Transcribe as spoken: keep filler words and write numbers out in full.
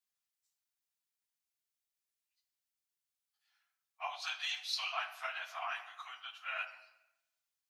Außerdem soll ein Förderverein gegründet werden.